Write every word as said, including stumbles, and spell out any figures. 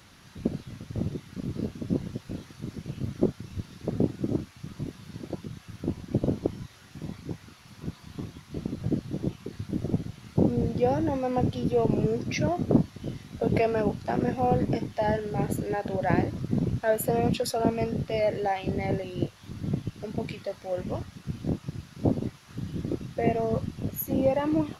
Yo no me maquillo mucho porque me gusta mejor estar más natural. A veces me echo solamente liner y un poquito de polvo. Pero si éramos